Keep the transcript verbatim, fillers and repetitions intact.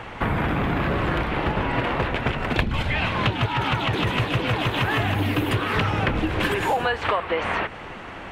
We've almost got this.